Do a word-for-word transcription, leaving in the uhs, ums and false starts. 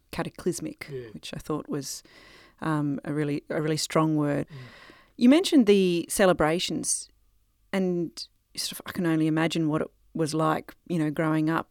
cataclysmic, yeah. which I thought was um, a really a really strong word. Mm. You mentioned the celebrations, and sort of I can only imagine what it was like, you know, growing up